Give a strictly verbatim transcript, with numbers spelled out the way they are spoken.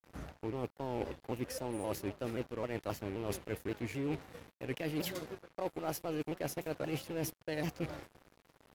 por uma convicção nossa e também por orientação do nosso prefeito Gil, era que a gente procurasse fazer com que a secretaria estivesse perto